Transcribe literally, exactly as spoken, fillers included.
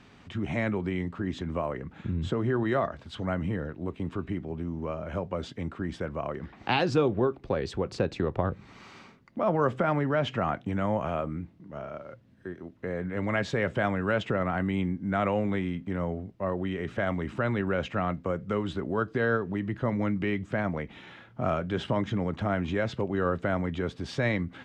to handle the increase in volume. Mm. So here we are. That's what I'm here, looking for people to uh, help us increase that volume. As a workplace, what sets you apart? Well, we're a family restaurant, you know. Um, uh, and, and when I say a family restaurant, I mean not only, you know, are we a family-friendly restaurant, but those that work there, we become one big family. Uh, dysfunctional at times, yes, but we are a family just the same.